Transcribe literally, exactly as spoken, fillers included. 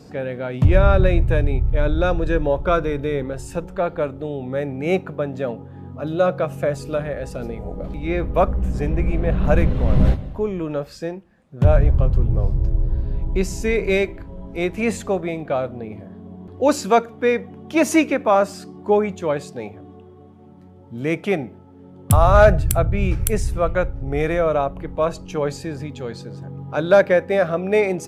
करेगा, या लैतनी, अल्लाह मुझे मौका दे दे, मैं सदका कर दूं, मैं नेक बन जाऊं। अल्लाह का फैसला है, ऐसा नहीं होगा। ये वक्त ज़िंदगी में हर एक को आना है। कुल्लु नफ्सिन ज़ाइक़तुल मौत, इससे एक एथियस्ट को भी इनकार नहीं है। उस वक्त पे किसी के पास कोई चॉइस नहीं है, लेकिन आज अभी इस वक्त मेरे और आपके पास चॉइसेस ही चॉइसेस हैं। अल्लाह कहते हैं हमने